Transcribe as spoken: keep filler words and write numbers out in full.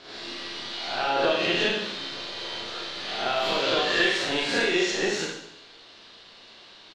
Uh, dog kitchen. Uh, for the dog six. And you see this, this is